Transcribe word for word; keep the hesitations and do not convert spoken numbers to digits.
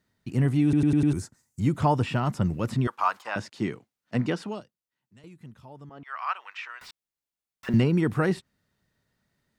The interviews, you call the shots on what's in your podcast queue. And guess what? Now you can call them on your auto insurance and name your price.